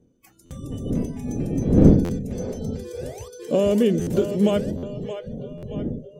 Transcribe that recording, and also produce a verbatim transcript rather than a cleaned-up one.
I mean, my...